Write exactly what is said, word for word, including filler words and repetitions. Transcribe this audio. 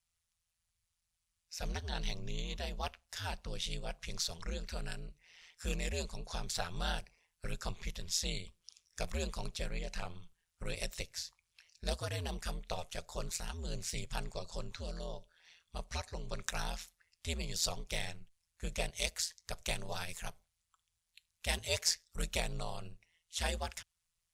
สำนักงานแห่งนี้ได้วัดค่าตัวชี้วัดเพียงสองเรื่องเท่านั้นคือในเรื่องของความสามารถหรือ competency กับเรื่องของจริยธรรมหรือ ethics แล้วก็ได้นำคำตอบจากคน สามหมื่นสี่พัน กว่าคนทั่วโลกมาพลอตลงบนกราฟที่มีอยู่สองแกนคือแกน x กับแกน y ครับแกน x หรือแกนนอนใช้วัด